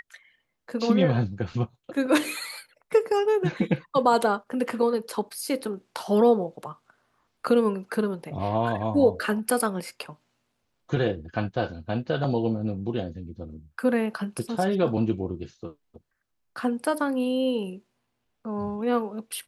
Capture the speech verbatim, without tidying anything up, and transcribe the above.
침이 그거는 많은가 봐. 그거 그거는 어 맞아. 근데 그거는 접시에 좀 덜어 먹어봐. 그러면 그러면 돼. 아, 그리고 아, 아. 간짜장을 시켜. 그래, 간짜장. 간짜장 먹으면 물이 안 생기더라고. 그래, 그 간짜장 차이가 시켜. 뭔지 모르겠어. 간짜장이 어 음. 그냥